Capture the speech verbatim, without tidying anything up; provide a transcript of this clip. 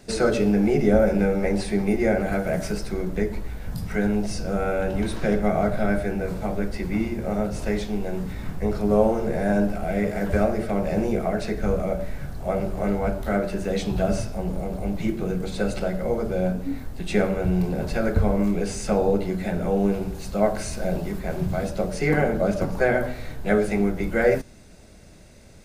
Search in the media, in the mainstream media, and I have access to a big print uh, newspaper archive in the public T V uh, station in, in Cologne, and I, I barely found any article uh, on, on what privatization does on, on, on people. It was just like, oh, the, the German uh, telecom is sold, you can own stocks, and you can buy stocks here and buy stocks there, and everything would be great.